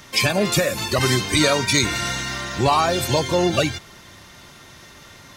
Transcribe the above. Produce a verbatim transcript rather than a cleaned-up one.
Channel ten W P L G. Live, local, late.